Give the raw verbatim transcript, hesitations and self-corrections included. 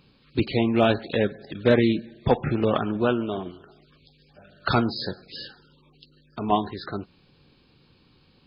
became like a very popular and well-known concept among his country.